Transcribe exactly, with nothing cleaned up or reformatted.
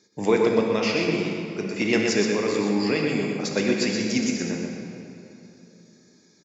В этом отношении конференция по разоружению остается единственным.